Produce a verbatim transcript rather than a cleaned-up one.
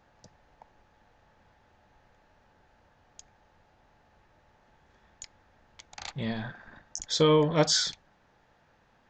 Yeah, so that's